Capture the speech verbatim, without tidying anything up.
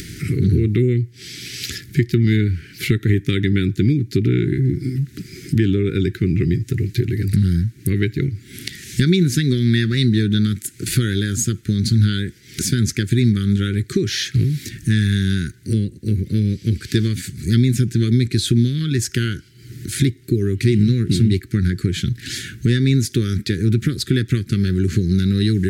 Och då fick de ju försöka hitta argument emot, och det ville eller kunde de inte då tydligen. Mm. Vad vet jag? Jag minns en gång när jag var inbjuden att föreläsa på en sån här svenska för invandrare-kurs. Mm. Eh, och, och, och, och det var, jag minns att det var mycket somaliska flickor och kvinnor mm. som gick på den här kursen. Och jag minns då att jag, och då skulle jag prata om evolutionen och gjorde